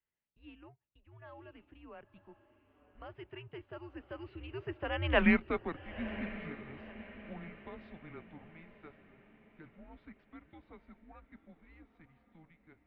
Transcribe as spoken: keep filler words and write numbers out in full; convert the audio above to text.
hielo y una ola de frío ártico. Más de treinta estados de Estados Unidos estarán en alerta a partir de este viernes por el paso de la tormenta, que algunos expertos aseguran que podría ser histórica.